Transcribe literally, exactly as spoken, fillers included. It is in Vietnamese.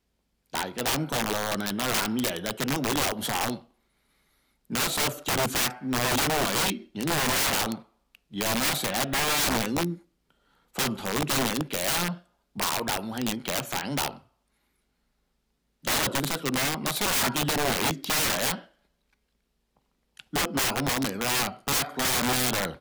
Tại cái đám con lừa này nó làm như vậy ra cho nước Mỹ lộn xộn. Nó sẽ trừng phạt người dân Mỹ, những người lao động, và nó sẽ đưa những phần thưởng cho những kẻ bạo động hay những kẻ phản động. Đó là chính sách của nó. Nó sẽ làm cho dân Mỹ chia rẽ. Lúc nào cũng mở miệng ra Black Lives Matter.